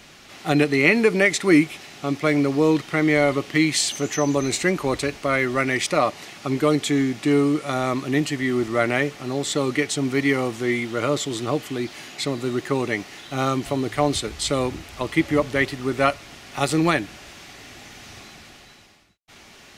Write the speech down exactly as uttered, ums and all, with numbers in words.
And at the end of next week, I'm playing the world premiere of a piece for trombone and string quartet by René Starr. I'm going to do um, an interview with René and also get some video of the rehearsals and hopefully some of the recording um, from the concert. So I'll keep you updated with that as and when.